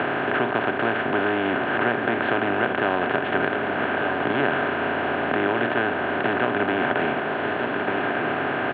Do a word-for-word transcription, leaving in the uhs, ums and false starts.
trunk off a cliff with a great big sodding reptile attached to it. Yeah, the auditor is not going to be happy.